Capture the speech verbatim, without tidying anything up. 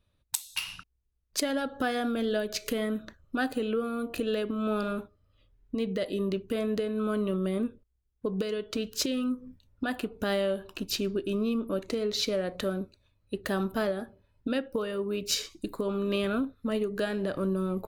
Cal apaya me loc ken ma kilwongo ki leb munu ni The Independence Monument obedo tic cing ma kipayo kicibo inyim otel Sheraton i Kampala me poyo wic i kom nino ma Uganda onongo